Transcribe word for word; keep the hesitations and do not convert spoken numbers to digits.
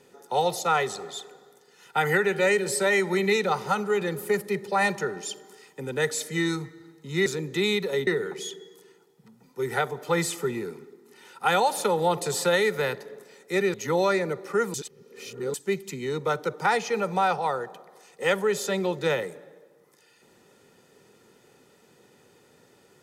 all sizes. I'm here today to say we need one hundred fifty planters in the next few years, indeed years. We have a place for you. I also want to say that it is joy and a privilege to speak to you, but the passion of my heart every single day